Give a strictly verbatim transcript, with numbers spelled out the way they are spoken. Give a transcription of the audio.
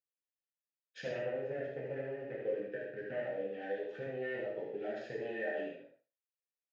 Se la conoce especialmente por interpretar a doña Eufemia en la popular serie de Aída.